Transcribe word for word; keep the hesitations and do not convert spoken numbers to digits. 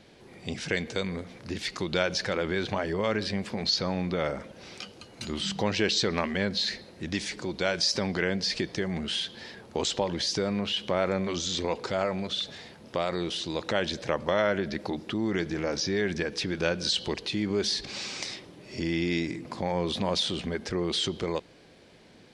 enfrentando dificuldades cada vez maiores em função da, dos congestionamentos e dificuldades tão grandes que temos os paulistanos para nos deslocarmos para os locais de trabalho, de cultura, de lazer, de atividades esportivas e com os nossos metrôs superlotados.